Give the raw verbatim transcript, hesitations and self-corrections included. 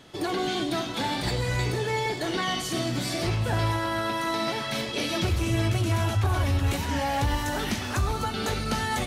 너무 높아 하늘을 더 맞추고 싶어. Yeah, you're making me your boy with love. I'm about my mind.